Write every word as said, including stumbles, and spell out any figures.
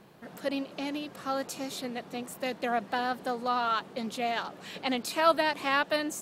Putting any politician that thinks that they're above the law in jail. And until that happens,